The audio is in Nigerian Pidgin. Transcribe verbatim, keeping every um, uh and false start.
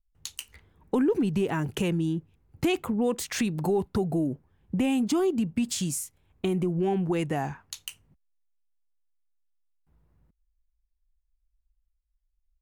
Olumide and Kemi take road trip go Togo. They enjoy the beaches and the warm weather.